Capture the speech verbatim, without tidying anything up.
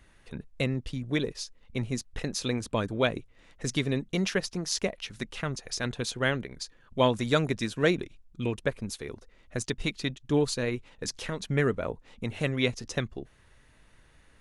N P Willis, in his Pencillings by the Way, has given an interesting sketch of the Countess and her surroundings, while the younger Disraeli, Lord Beaconsfield, has depicted D'Orsay as Count Mirabell in Henrietta Temple.